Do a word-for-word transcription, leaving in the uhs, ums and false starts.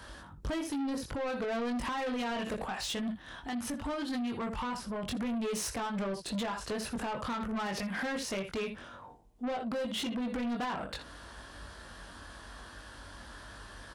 placing this poor girl entirely out of the question, and supposing it were possible to bring these scoundrels to justice without compromising her safety, what good should we bring about?